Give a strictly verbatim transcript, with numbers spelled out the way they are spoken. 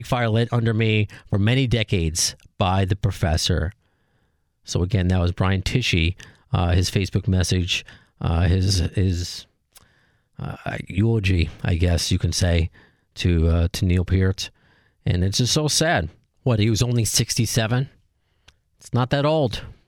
fire lit under me for many decades by the professor. So again, that was Brian Tichy, uh, his Facebook message, uh, his his uh, eulogy, I guess you can say, to uh, to Neil Peart. And it's just so sad. What, he was only sixty-seven? It's not that old.